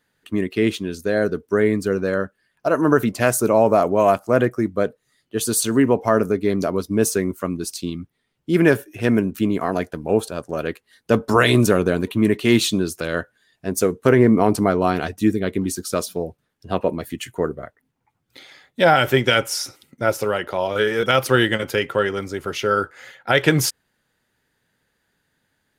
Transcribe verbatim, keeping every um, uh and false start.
communication is there. The brains are there. I don't remember if he tested all that well athletically, but just a cerebral part of the game that was missing from this team. Even if him and Vini aren't like the most athletic, the brains are there and the communication is there. And so putting him onto my line, I do think I can be successful and help out my future quarterback. Yeah, I think that's that's the right call. That's where you're going to take Corey Linsley for sure. I can